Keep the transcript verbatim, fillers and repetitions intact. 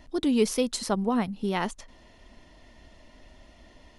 What do you say to some wine? He asked.